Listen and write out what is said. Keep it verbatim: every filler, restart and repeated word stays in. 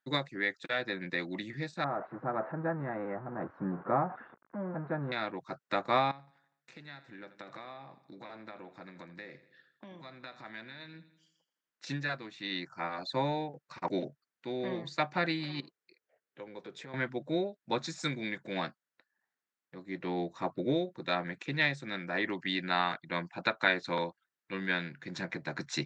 휴가 계획 짜야 되는데 우리 회사 지사가 탄자니아에 하나 있으니까 응. 탄자니아로 갔다가 케냐 들렸다가 우간다로 가는 건데 응. 우간다 가면은 진자 도시 가서 가고 또 응. 사파리 이런 것도 체험해보고 머치슨 국립공원 여기도 가보고 그 다음에 케냐에서는 나이로비나 이런 바닷가에서 놀면 괜찮겠다. 그치?